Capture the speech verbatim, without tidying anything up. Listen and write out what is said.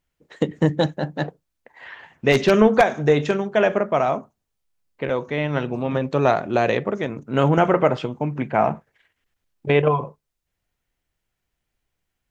De hecho, nunca, de hecho, nunca la he preparado. Creo que en algún momento la, la haré porque no es una preparación complicada. Pero